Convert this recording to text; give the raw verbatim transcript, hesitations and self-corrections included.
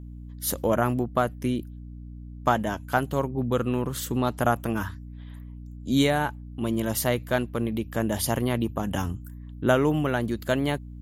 seorang bupati pada kantor gubernur Sumatera Tengah. Ia menyelesaikan pendidikan dasarnya di Padang, lalu melanjutkannya